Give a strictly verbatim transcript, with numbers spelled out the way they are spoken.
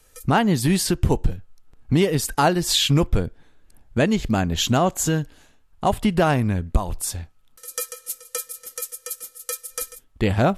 Meine süße Puppe, mir ist alles Schnuppe, wenn ich meine Schnauze auf die deine bauze. Der Herr